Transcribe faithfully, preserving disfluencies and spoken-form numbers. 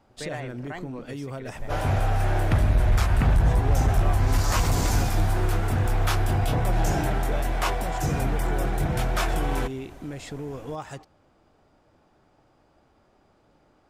أهلا بكم أيها الأحباب. في مشروع واحد